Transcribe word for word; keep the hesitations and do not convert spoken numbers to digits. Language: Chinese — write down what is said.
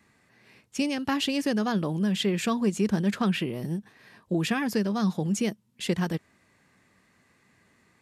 今年八十一岁的万隆呢，是双汇集团的创始人，五十二岁的万鸿建是他的